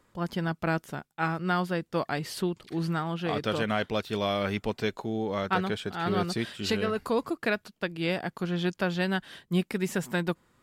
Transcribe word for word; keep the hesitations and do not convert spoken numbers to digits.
platená práca. A naozaj to aj súd uznal, že a je to... A tá žena aj platila hypotéku a áno, také všetky áno, veci. Čiže... Však ale koľkokrát to tak je, akože, že tá žena niekedy sa stane do